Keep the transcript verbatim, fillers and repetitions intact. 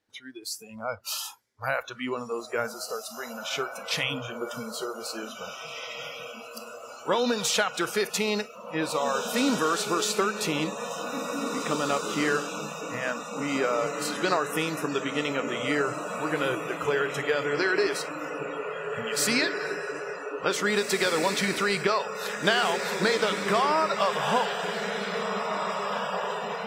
through this thing. I might have to be one of those guys that starts bringing a shirt to change in between services. But Romans chapter fifteen is our theme verse, verse thirteen, coming up here. And we uh, this has been our theme from the beginning of the year. We're going to declare it together. There it is. Can you see it? Let's read it together. One, two, three, go. Now, may the God of hope